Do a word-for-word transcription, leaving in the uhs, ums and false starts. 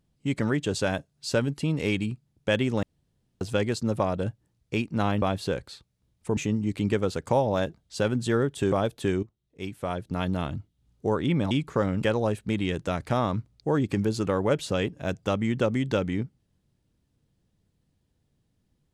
You can reach us at seventeen eighty Betty Lane, Las Vegas, Nevada, eight nine five six. For information, you can give us a call at seven zero two, five two, eight five nine nine or email e crone at get a life media dot com, or you can visit our website at w w w